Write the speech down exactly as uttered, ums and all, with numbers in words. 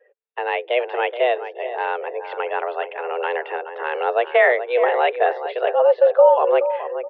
And I gave it to my kids. Um, I think my daughter was like, I don't know, nine or ten at the time. And I was like, here, you might like this. And she's like, oh, this is cool. I'm like,